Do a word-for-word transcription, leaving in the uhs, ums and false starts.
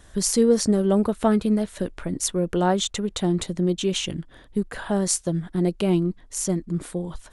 Pursuers, no longer finding their footprints, were obliged to return to the magician, who cursed them and again sent them forth.